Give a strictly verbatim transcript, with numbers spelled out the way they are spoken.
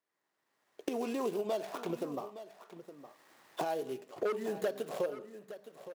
يوليو هما الحق مثل ما هاي ليك قول انت تدخل